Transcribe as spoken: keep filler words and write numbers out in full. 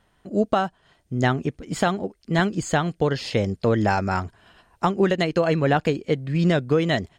upa ng isang, ng isang porsyento lamang. Ang ulat na ito ay mula kay Edwina Goynan